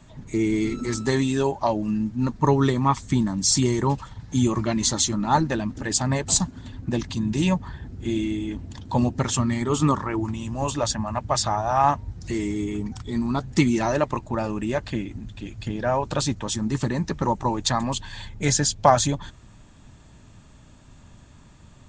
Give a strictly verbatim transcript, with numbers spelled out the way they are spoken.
eh, es debido a un problema financiero y organizacional de la empresa Nepsa del Quindío. Eh, como personeros nos reunimos la semana pasada eh, en una actividad de la Procuraduría que, que, que era otra situación diferente, pero aprovechamos ese espacio